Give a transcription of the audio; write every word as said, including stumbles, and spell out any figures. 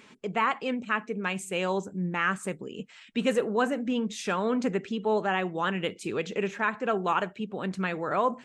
that impacted my sales massively because it wasn't being shown to the people that I wanted it to. It, it attracted a lot of people into my world